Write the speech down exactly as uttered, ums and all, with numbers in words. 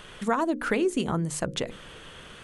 rather crazy on the subject.